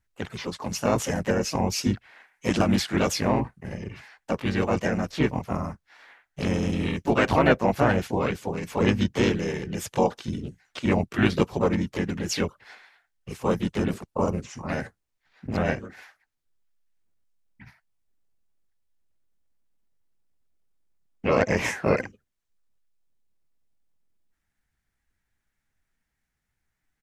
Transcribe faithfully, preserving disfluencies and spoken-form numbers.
quelque chose comme ça, c'est intéressant aussi. Et de la musculation, tu as plusieurs alternatives, enfin. Et pour être honnête, enfin, il faut, il faut, il faut éviter les, les sports qui, qui ont plus de probabilité de blessure. Il faut éviter le football. Ouais. Ouais. Ouais. Ouais.